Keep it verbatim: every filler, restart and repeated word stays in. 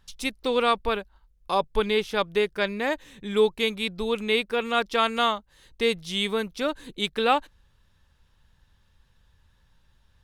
निश्चत तौरा पर अपने शब्दें कन्नै लोकें गी दूर नेईं करना चाह्न्नां ते जीवन च इक्कला